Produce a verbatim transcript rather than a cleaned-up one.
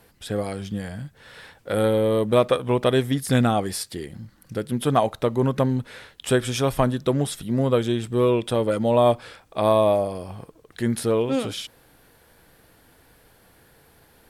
převážně. Byla ta, bylo tady víc nenávisti. Zatímco na Oktagonu tam člověk přišel fandit tomu svýmu, takže když byl třeba Vémola a Kincel, hmm. což